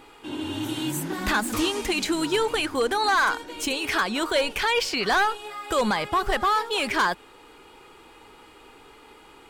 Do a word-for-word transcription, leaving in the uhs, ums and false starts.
塔斯汀推出优惠活动了，权益卡优惠开始了，购买八块八月卡